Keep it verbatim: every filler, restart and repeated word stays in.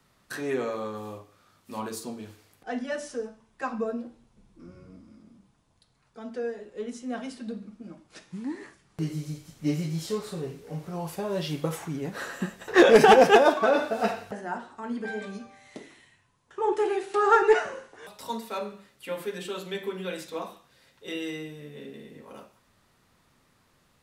Très... Euh... Non, laisse tomber. Alias Carbone. Quand euh, elle est scénariste de... Non. Des, des éditions Soleil. On peut le refaire, là j'ai bafouillé. Hein. Hasard, en librairie. Mon téléphone. trente femmes qui ont fait des choses méconnues dans l'histoire. Et voilà.